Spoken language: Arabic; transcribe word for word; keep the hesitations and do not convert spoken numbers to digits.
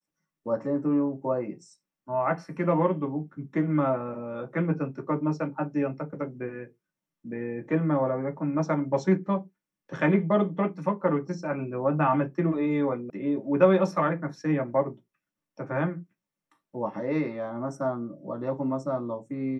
وهتلاقيني طول اليوم كويس. ما هو عكس كده برضه، ممكن كلمة كلمة انتقاد مثلا، حد ينتقدك ب... بكلمة ولو يكن مثلا بسيطة، تخليك برضه تقعد تفكر وتسأل هو أنا عملت له إيه ولا إيه، وده بيأثر عليك نفسيا برضه. أنت فاهم؟ هو حقيقي يعني مثلا وليكن مثلا لو في